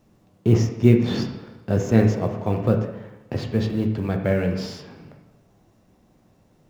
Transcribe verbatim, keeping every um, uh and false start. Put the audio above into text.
It gives a sense of comfort, especially to my parents.